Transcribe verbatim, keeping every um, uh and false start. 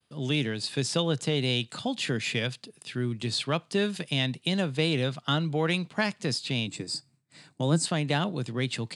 leaders facilitate a culture shift through disruptive and innovative onboarding practice changes? Well, let's find out with Rachel